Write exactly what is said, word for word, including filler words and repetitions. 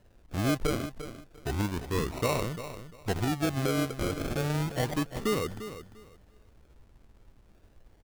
Rupert, for who the first time, but who would made a thing of the third.